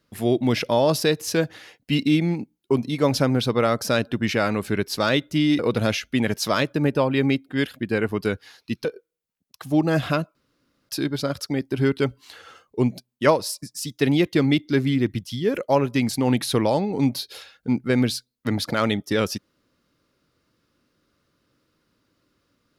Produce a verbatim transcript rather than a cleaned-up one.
wo musst du ansetzen bei ihm. Und eingangs haben wir es aber auch gesagt, du bist auch noch für eine zweite oder hast bei einer zweiten Medaille mitgewirkt, bei der, die die gewonnen hat, über sechzig Meter Hürde. Und ja, sie trainiert ja mittlerweile bei dir, allerdings noch nicht so lang. Und wenn man es wenn man es genau nimmt, ja, sie